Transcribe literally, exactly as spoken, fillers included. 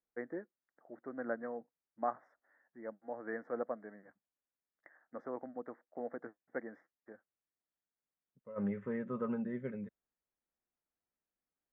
veinte, justo en el año más, digamos, denso de la pandemia. No sé vos cómo, te- cómo fue tu experiencia. Para mí fue totalmente diferente.